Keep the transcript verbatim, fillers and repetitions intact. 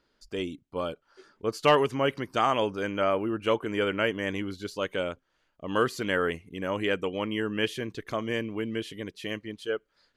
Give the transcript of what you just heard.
State. But let's start with Mike Macdonald. And uh, we were joking the other night, man. He was just like a, a mercenary. You know, he had the one-year mission to come in, win Michigan a championship,